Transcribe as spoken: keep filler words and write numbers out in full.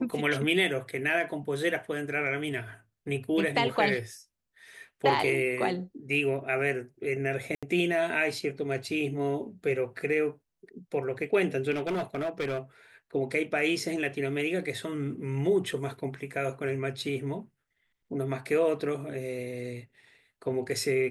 Como los mineros, que nada con polleras puede entrar a la mina, ni curas ni Tal cual, mujeres. tal Porque cual. digo, a ver, en Argentina hay cierto machismo, pero creo, por lo que cuentan, yo no conozco, ¿no? Pero como que hay países en Latinoamérica que son mucho más complicados con el machismo, unos más que otros, eh, como que se